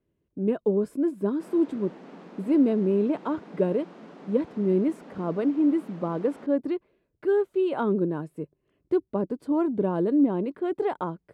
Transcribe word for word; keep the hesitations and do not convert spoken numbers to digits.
مےٚ اوس نہٕ زانٛہہ سوٗنٛچمت ز مےٚ میلہ اکھ گرٕ یتھ میٲنس خوابن ہٕنٛدس باغس خٲطرٕ کٲفی آنگن آسہ، تہٕ پتہٕ ژھور درالن میانہ خٲطرٕ اکھ۔